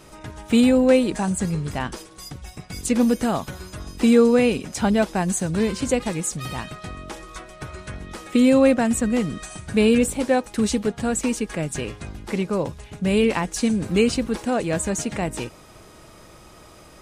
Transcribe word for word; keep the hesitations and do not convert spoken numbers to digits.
브이오에이 방송입니다. 지금부터 브이오에이 저녁 방송을 시작하겠습니다. 브이오에이 방송은 매일 새벽 두 시부터 세 시까지, 그리고 매일 아침 네 시부터 여섯 시까지